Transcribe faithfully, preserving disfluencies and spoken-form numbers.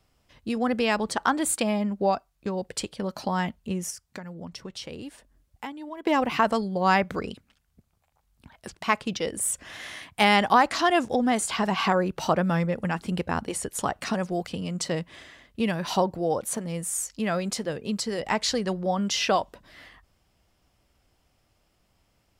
You want to be able to understand what your particular client is going to want to achieve, and you want to be able to have a library of packages. And I kind of almost have a Harry Potter moment when I think about this. It's like kind of walking into, you know, Hogwarts, and there's, you know, into the into the, actually the wand shop.